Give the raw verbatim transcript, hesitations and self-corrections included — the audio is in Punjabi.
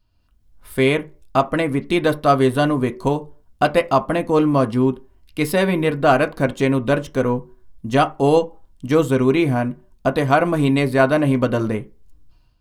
ਫਿਰ, ਆਪਣੇ ਵਿੱਤੀ ਦਸਤਾਵੇਜ਼ਾਂ ਨੂੰ ਵੇਖੋ ਅਤੇ ਆਪਣੇ ਕੋਲ ਮੌਜੂਦ ਕਿਸੇ ਵੀ ਨਿਰਧਾਰਤ ਖਰਚੇ ਨੂੰ ਦਰਜ ਕਰੋ, ਜਾਂ ਉਹ ਜੋ ਜ਼ਰੂਰੀ ਹਨ ਅਤੇ ਹਰ ਮਹੀਨੇ ਜ਼ਿਆਦਾ ਨਹੀਂ ਬਦਲਦੇ।